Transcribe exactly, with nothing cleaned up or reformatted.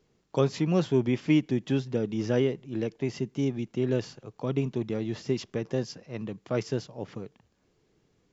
consumers will be free to choose the desired electricity retailers according to their usage patterns and the prices offered